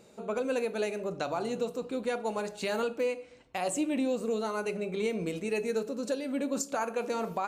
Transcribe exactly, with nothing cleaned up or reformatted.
बगल में लगे बेल आइकन को दबा लीजिए दोस्तों, क्योंकि आपको हमारे चैनल पे ऐसी वीडियोस रोजाना देखने के लिए मिलती रहती है दोस्तों। तो चलिए वीडियो को स्टार्ट करते हैं और